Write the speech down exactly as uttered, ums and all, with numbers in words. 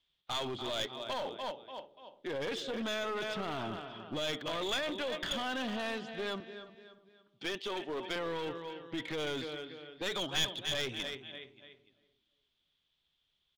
I was like, oh, yeah, it's a matter of time. Like, Orlando kind of has them bent over a barrel because they're going to have to pay him.